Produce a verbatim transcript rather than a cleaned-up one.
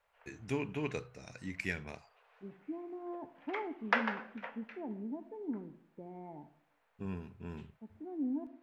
どう、どうだった雪山？雪山、そうですね。でも実はにがつにも行って、うんうん。こっちのにがつ